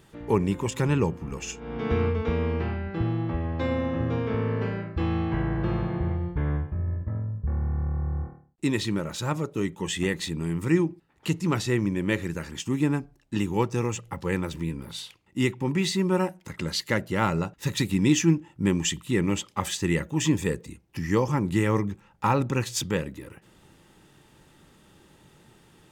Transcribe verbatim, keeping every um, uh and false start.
Ο Νίκος Κανελόπουλος. Είναι σήμερα Σάββατο εικοστή έκτη Νοεμβρίου και τι μας έμεινε μέχρι τα Χριστούγεννα? Λιγότερος από ένας μήνας. Η εκπομπή σήμερα, τα κλασικά και άλλα, θα ξεκινήσουν με μουσική ενός αυστριακού συνθέτη, του Johann Georg Albrechtsberger.